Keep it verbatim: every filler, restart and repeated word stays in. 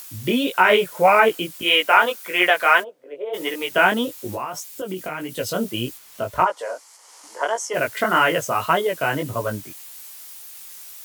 D ऐ Y इत्येतानि क्रीडकानि गृहे निर्मितानि वास्तविकानि च सन्ति तथा च धनस्य रक्षणाय साहाय्यकानि भवन्ति।